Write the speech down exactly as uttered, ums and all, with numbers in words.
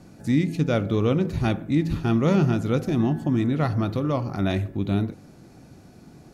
که در دوران تبعید همراه حضرت امام خمینی رحمت الله علیه بودند